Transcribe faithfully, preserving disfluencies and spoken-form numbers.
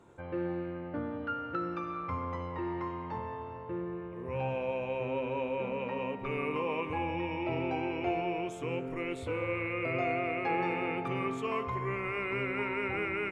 Sopra se